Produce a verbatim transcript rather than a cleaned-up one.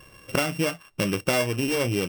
Francia, el de Estados Unidos y el